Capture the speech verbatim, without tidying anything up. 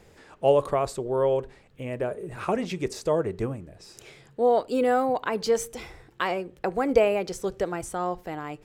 all across the world. And uh, how did you get started doing this? Well, you know, I just, I one day I just looked at myself and I